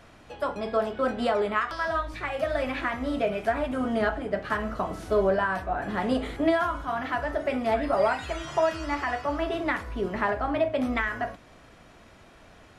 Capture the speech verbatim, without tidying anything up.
จบในตัวนี้ตัวเดียวเลยนะมาลองใช้กันเลยนะคะนี่เดี๋ยวนี้จะให้ดูเนื้อผลิตภัณฑ์ของโซลาก่อนนะคะนี่เนื้อของเขานะคะก็จะเป็นเนื้อที่บอกว่าเข้มข้นนะคะแล้วก็ไม่ได้หนักผิวนะคะแล้วก็ไม่ได้เป็นน้ำแบบ